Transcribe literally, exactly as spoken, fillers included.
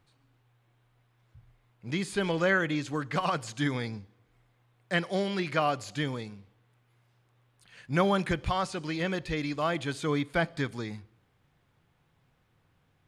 These similarities were God's doing, and only God's doing. No one could possibly imitate Elijah so effectively.